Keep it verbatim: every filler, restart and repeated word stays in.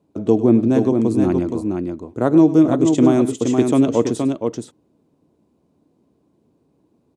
dogłębnego poznania, poznania Go. Pragnąłbym, abyście mając oświecone oczy